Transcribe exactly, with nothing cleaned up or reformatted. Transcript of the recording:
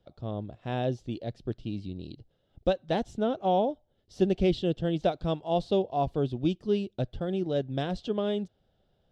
dot com has the expertise you need. But that's not all. syndication attorneys dot com also offers weekly attorney-led masterminds.